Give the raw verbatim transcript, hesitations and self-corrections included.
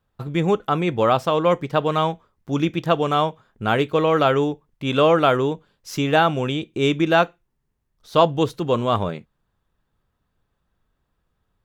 মাঘ বিহুত আমি বৰা চাউলৰ পিঠা বনাওঁ, পুলি পিঠা বনাওঁ, নাৰিকলৰ লাৰু, তিলৰ লাৰু, চিৰা, মুড়ি এইবিলাক চব বস্তু বনোৱা হয়